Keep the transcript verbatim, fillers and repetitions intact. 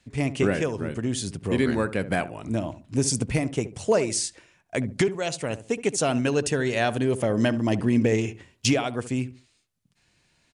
Pancake right, Hill, who right. produces the program. He didn't work at that one. No. This is the Pancake Place, a good restaurant. I think it's on Military Avenue, if I remember my Green Bay geography.